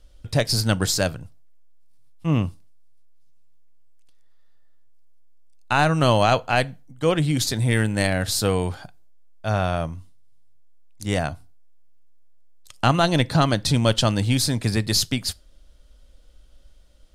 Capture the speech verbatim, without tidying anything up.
Texas number seven. Hmm. I don't know. I I go to Houston here and there, so um, yeah. I'm not going to comment too much on the Houston because it just speaks